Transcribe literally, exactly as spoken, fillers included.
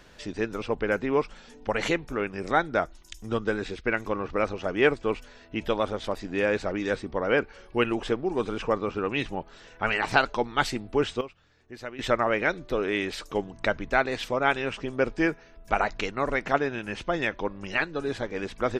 y centros operativos, por ejemplo en Irlanda, donde les esperan con los brazos abiertos y todas las facilidades habidas y por haber, o en Luxemburgo tres cuartos de lo mismo. Amenazar con más impuestos es aviso a navegantes con capitales foráneos que invertir para que no recalen en España, conminándoles a que desplacen